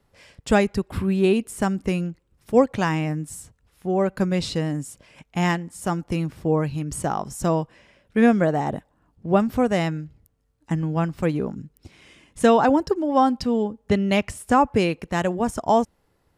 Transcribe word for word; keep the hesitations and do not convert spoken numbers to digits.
try to create something for clients, for commissions, and something for himself. So remember that, one for them and one for you. So I want to move on to the next topic that was also